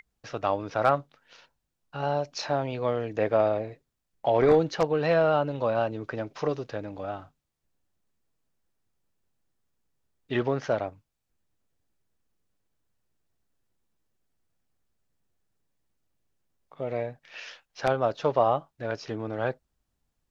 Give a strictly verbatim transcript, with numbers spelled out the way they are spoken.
에서 나온 사람? 아, 참, 이걸 내가 어려운 척을 해야 하는 거야? 아니면 그냥 풀어도 되는 거야? 일본 사람. 그래. 잘 맞춰봐. 내가 질문을 할,